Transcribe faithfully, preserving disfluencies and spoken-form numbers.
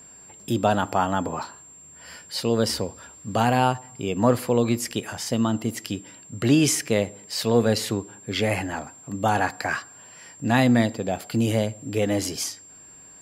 iba na Pána Boha. Sloveso bara je morfologicky a semanticky blízke slovesu žehnal, baraka. Najmä teda v knihe Genesis.